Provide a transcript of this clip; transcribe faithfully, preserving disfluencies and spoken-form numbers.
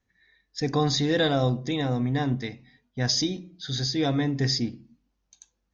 Se considera la doctrina dominante, y así sucesivamente si.